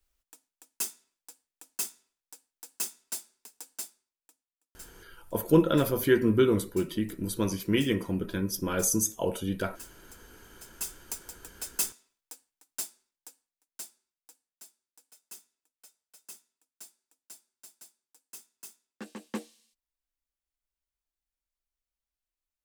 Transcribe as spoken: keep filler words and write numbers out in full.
Aufgrund einer verfehlten Bildungspolitik muss man sich Medienkompetenz meistens autodidaktisch